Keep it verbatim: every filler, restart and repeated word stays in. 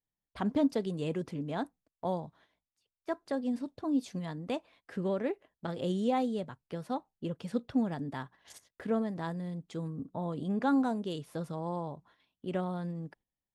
단편적인 예로 들면, 어, 직접적인 소통이 중요한데, 그거를 막 에이아이에 맡겨서 이렇게 소통을 한다. 그러면 나는 좀, 어, 인간관계에 있어서 이런